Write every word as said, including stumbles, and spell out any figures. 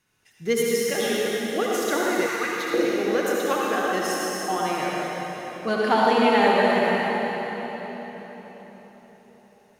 This discussion, what started it? What did you think? Well, let's talk about this on air. Well, Colleen and I were